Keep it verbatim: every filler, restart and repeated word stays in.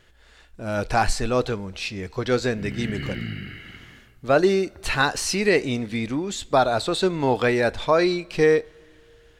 تحصیلاتمون چیه، کجا زندگی میکنیم. ولی تأثیر این ویروس بر اساس موقعیت هایی که